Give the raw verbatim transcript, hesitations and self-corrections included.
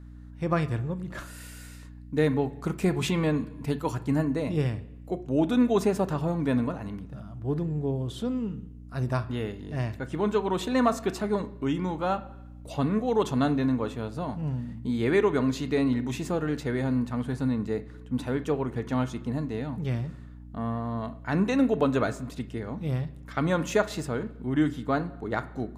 해방이 되는 겁니까? 네, 뭐 그렇게 보시면 될 것 같긴 한데 예. 꼭 모든 곳에서 다 허용되는 건 아닙니다. 아, 모든 곳은 아니다. 예, 예. 예. 그러니까 기본적으로 실내 마스크 착용 의무가 권고로 전환되는 것이어서 음. 이 예외로 명시된 일부 시설을 제외한 장소에서는 이제 좀 자율적으로 결정할 수 있긴 한데요. 예. 어, 안 되는 곳 먼저 말씀드릴게요. 예. 감염 취약 시설, 의료기관, 뭐 약국,